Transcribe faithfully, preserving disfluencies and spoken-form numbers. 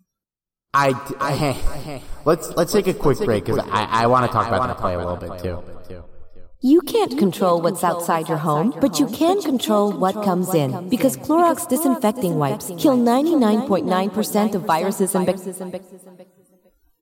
I, I, let's let's take a quick break because I, I want to talk about that play a little bit too. You can't control what's outside your home, but you can control what comes in, because Clorox disinfecting wipes kill ninety-nine point nine percent of viruses and bacteria.